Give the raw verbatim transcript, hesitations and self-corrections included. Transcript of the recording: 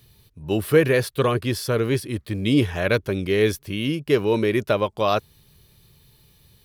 buffet restaurant کی service اتنی حیرت انگیز تھی کہ وہ میری توقعات